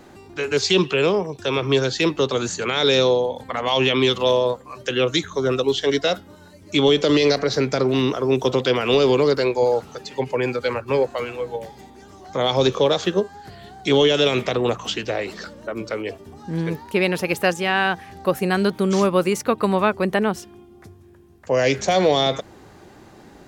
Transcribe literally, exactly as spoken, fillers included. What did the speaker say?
de, de siempre, ¿no? Temas míos de siempre, o tradicionales, o grabados ya en mi otro anterior disco de Andalusian Guitar. Y voy también a presentar algún, algún otro tema nuevo, ¿no? Que tengo, estoy componiendo temas nuevos para mi nuevo trabajo discográfico. Y voy a adelantar algunas cositas ahí también. Mm, sí. Qué bien, o sea que estás ya cocinando tu nuevo disco. ¿Cómo va? Cuéntanos. Pues ahí estamos a